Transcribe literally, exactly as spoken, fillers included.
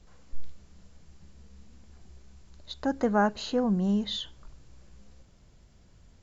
что ты вообще умеешь